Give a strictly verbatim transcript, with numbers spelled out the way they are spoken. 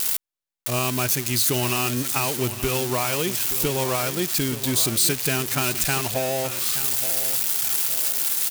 Um, I think he's going on out with Bill Riley, Bill O'Reilly, to do some sit-down kind of town hall